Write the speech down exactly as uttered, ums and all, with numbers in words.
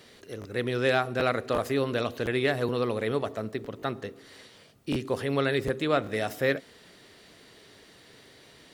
El gremio de la, de la restauración, de la hostelería, es uno de los gremios bastante importantes y cogimos la iniciativa de hacer